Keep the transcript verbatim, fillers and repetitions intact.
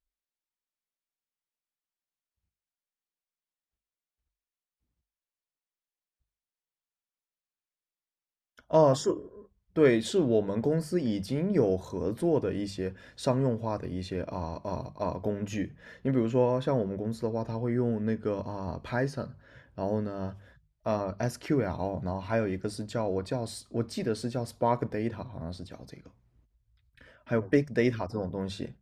哦，是，对，是我们公司已经有合作的一些商用化的一些啊啊啊工具。你比如说像我们公司的话，它会用那个啊 Python，然后呢呃 S Q L，然后还有一个是叫我叫我记得是叫 Spark Data，好像是叫这个，还有 Big Data 这种东西。